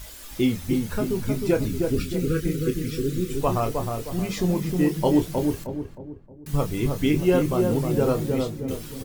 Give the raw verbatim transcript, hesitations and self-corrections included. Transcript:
এই বিখ্যাত গির্জাটি পশ্চিমঘাটের একটি সবুজ পাহাড় পুরী সমুদ্রে অবস্থিত, পেরিয়ার বা নদী দ্বারা বেষ্টিত।